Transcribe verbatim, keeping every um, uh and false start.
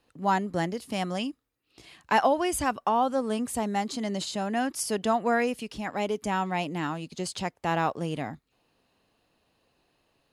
one blended family. I always have all the links I mentioned in the show notes, so don't worry if you can't write it down right now. You can just check that out later.